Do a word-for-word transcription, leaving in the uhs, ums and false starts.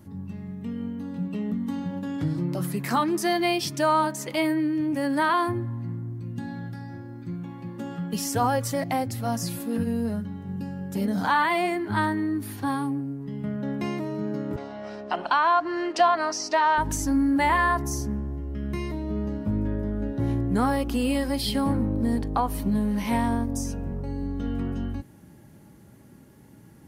Doch wie konnte ich dorthin gelangen? Ich sollte etwas für den Reim anfangen. Am Abend donnerstags im März, neugierig und mit offenem Herz,